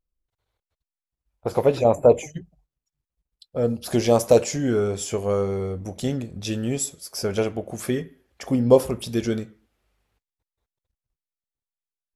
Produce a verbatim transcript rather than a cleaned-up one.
Parce qu'en fait, j'ai un statut, euh, parce que j'ai un statut euh, sur euh, Booking, Genius, parce que ça veut dire que j'ai beaucoup fait. Du coup, ils m'offrent le petit déjeuner.